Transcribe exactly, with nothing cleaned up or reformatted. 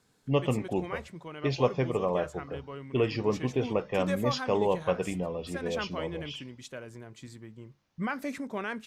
No te'n culpa, és la febre de l'època, i la joventut és la que amb més calor apadrina les idees noves.